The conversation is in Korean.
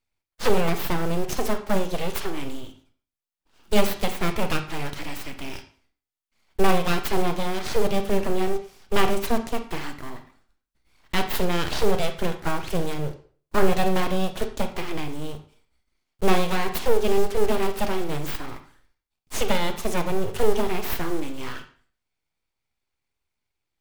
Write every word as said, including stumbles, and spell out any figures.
주일날 싸우는 처적 보이기를 청하니 예수께서 대답하여 가라사대 너희가 저녁에 하늘에 붉으면 날이 좋겠다 하고 아침에 하늘에 붉고 흐리면 오늘은 날이 굳겠다 하나니 너희가 천기는 분별할 줄 알면서 시대의 처적은 분별할 수 없느냐.